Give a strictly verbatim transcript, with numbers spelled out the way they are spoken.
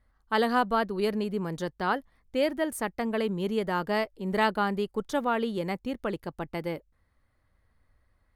அலகாபாத் உயர் நீதிமன்றத்தால் தேர்தல் சட்டங்களை மீறியதாக இந்திரா காந்தி குற்றவாளி என தீர்ப்பளிக்கப்பட்டது.